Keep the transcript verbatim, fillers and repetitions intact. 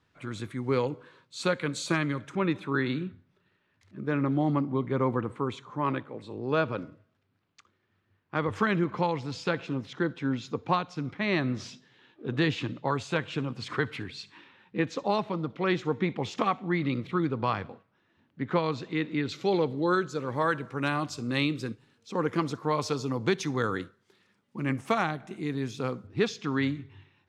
If you will, Second Samuel twenty-three, and then in a moment we'll get over to First Chronicles eleven. I have a friend who calls this section of the Scriptures the pots and pans edition or section of the Scriptures. It's often the place where people stop reading through the Bible because it is full of words that are hard to pronounce and names and sort of comes across as an obituary, when in fact it is a history